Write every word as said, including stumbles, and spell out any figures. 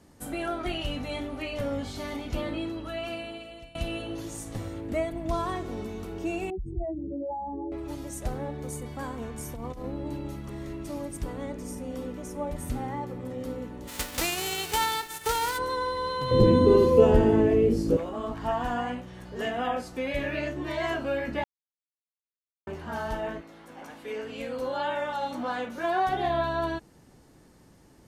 Believe in we'll shine again in grace. Then why do we keep living life when this earth was divided so? So it's meant to see His words heavenly. Be God's close. We could fly so high, let our spirit never die. My heart, I feel you are all my brother.